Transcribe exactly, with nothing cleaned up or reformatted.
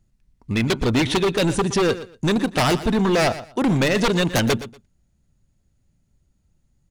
നിന്റെ പ്രതീക്ഷകൾക്കനുസരിച്ച് നിനക്ക് താല്പര്യമുള്ള ഒരു മേജർ ഞാൻ കണ്ടെത്തും.